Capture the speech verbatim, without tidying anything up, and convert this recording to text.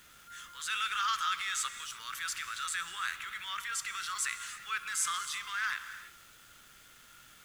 उसे लग रहा था कि ये सब कुछ मॉर्फियस की वजह से हुआ है, क्योंकि मॉर्फियस की वजह से वो इतने साल जी पाया है।